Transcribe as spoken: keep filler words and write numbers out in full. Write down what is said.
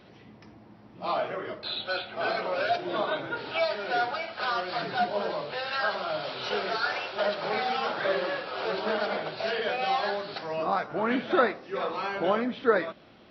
All right, here we go. Dismissed. Yes, sir. We've called for a couple of students. All right, point him straight. Point him straight.